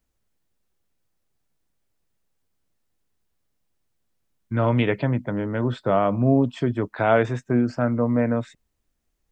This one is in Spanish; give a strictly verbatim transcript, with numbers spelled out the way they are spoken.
No, mira que a mí también me gustaba mucho. Yo cada vez estoy usando menos